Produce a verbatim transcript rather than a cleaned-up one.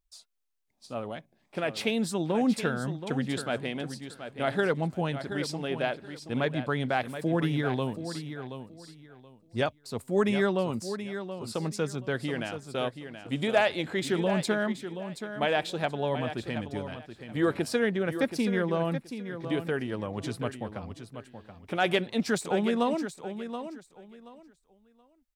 It's another way. Can I change the loan term to reduce my payments? Now, I heard at one point recently that they might be bringing back forty-year loans. Yep, so forty-year loans. So someone says that they're here now. So if you do that, you increase your loan term, might actually have a lower monthly payment doing that. If you were considering doing a fifteen-year loan, you could do a thirty-year loan, which is much more common. Can I get an interest-only loan?